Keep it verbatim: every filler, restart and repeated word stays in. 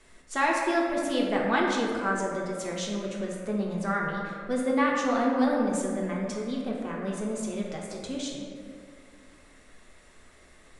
Sarsfield perceived that one chief cause of the desertion, which was thinning his army, was the natural unwillingness of the men to leave their families in a state of destitution.